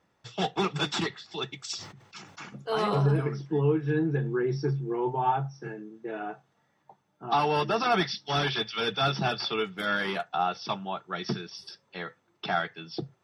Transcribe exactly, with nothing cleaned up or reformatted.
All of the chick flicks. Uh, have explosions and racist robots and. Uh, uh, oh well, it doesn't have explosions, but it does have sort of very uh, somewhat racist er- characters.